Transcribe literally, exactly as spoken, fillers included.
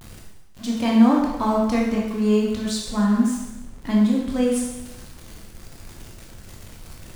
You cannot alter the Creator's plans, and you place